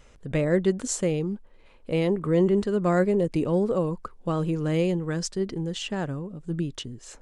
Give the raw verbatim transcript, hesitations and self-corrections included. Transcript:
The bear did the same, and grinned into the bargain at the old oak while he lay and rested in the shadow of the beeches.